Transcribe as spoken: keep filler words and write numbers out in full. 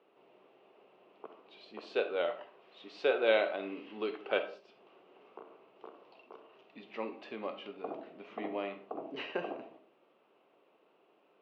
Just you sit there. So you sit there and look pissed. He's drunk too much of the, the free wine.